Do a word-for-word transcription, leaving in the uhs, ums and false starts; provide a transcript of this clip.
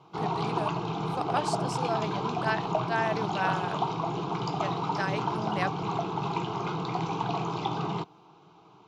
købe det hele op. For os, der sidder herhjemme, der, der er det jo bare... Ja, der er ikke nogen nær